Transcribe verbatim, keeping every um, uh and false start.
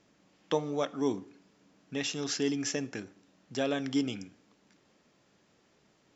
Tong Watt Road, National Sailing Centre, Jalan Geneng.